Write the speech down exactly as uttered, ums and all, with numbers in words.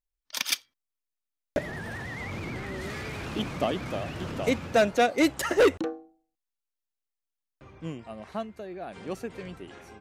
いったいったいったいったんちゃういったいったうん、あの反対側に寄せてみていいです